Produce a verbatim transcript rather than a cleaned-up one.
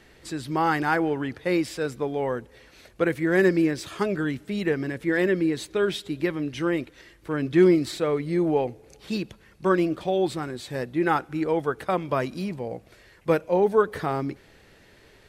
is mine, I will repay, says the Lord. But if your enemy is hungry, feed him. And if your enemy is thirsty, give him drink. For in doing so, you will heap burning coals on his head. Do not be overcome by evil, but overcome